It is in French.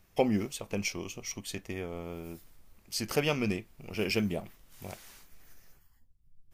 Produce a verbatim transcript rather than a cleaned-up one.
prend mieux certaines choses. Je trouve que c'était, euh, c'est très bien mené. J'ai- J'aime bien. Ouais.